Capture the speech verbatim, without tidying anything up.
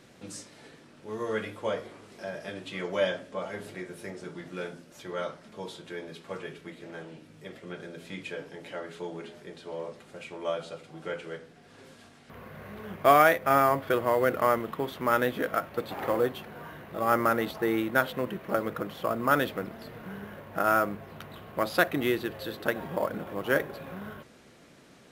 We're already quite uh, energy aware, but hopefully the things that we've learned throughout the course of doing this project we can then implement in the future and carry forward into our professional lives after we graduate. Hi, I'm Phil Harwin. I'm a course manager at Dudley College and I manage the National Diploma in Countryside Management. Um, my second year is just taking part in the project.